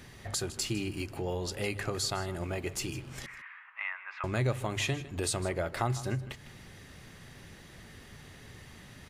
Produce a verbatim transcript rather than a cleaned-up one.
x of t equals a cosine omega t. And this omega function, this omega constant,